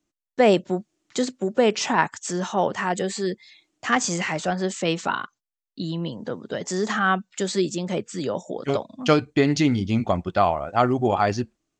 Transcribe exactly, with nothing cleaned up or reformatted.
被不就是不被 track 之后，他就是他其实还算是非法移民，对不对？只是他就是已经可以自由活动了，就, 就边境已经管不到了。他如果还是